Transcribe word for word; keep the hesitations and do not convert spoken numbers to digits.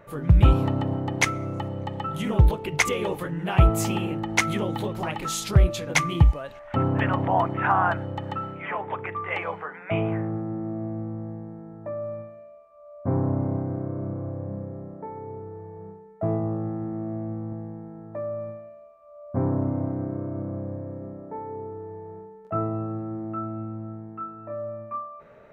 For me, you don't look a day over nineteen. You don't look like a stranger to me, but it's been a long time. You don't look a day over me.